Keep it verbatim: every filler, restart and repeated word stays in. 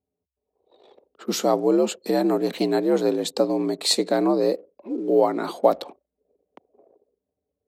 Sus abuelos eran originarios del estado mexicano de Guanajuato.